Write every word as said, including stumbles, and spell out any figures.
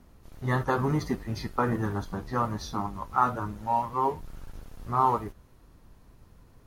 Gli antagonisti principali della stagione sono Adam Monroe, Maury